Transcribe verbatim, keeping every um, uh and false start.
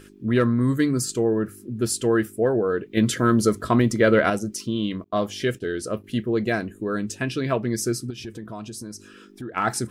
we are moving the story the story forward in terms of coming together as a team of shifters, of people again who are intentionally helping assist with the shift in consciousness through acts of